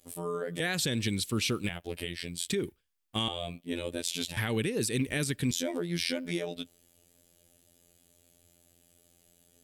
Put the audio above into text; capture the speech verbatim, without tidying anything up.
for gas engines for certain applications too. Um, you know, that's just how it is. And as a consumer, you should be able to